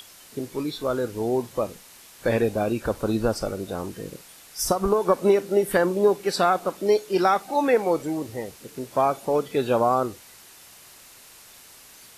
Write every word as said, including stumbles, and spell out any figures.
इन police वाले road पर पहरेदारी का फरीजा सर अंजाम दे रहे। सब लोग अपनी अपनी फैमिलियों के साथ अपने इलाकों में मौजूद हैं, लेकिन पाक फौज के जवान